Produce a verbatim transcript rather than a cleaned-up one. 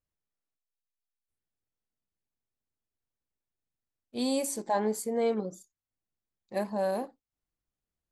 Isso, tá nos cinemas. Aham.